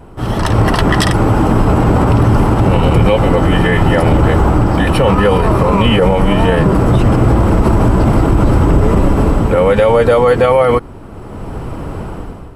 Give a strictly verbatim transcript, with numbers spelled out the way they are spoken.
Ну, много объезжает яму, блядь. И что он делает? Он не яму объезжает. Давай, давай, давай, давай.